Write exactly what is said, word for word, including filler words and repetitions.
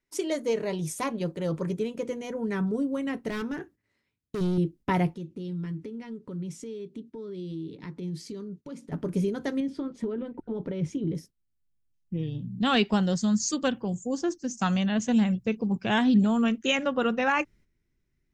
fáciles de realizar, yo creo, porque tienen que tener una muy buena trama eh, para que te mantengan con ese tipo de atención puesta, porque si no también son, se vuelven como predecibles. Sí. No, y cuando son súper confusas, pues también a veces la gente como que, ay, no, no entiendo por dónde va.